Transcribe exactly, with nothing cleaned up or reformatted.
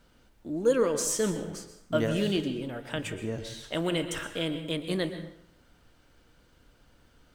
literal symbols of yes. unity in our country. Yes. And when it and, and in a